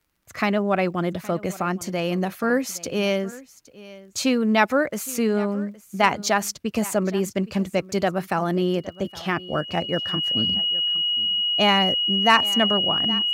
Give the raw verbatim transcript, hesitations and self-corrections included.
It's kind of what I wanted to focus on today. And the first is to never assume that just because somebody's been convicted of a felony that they can't work at your company. And that's number one.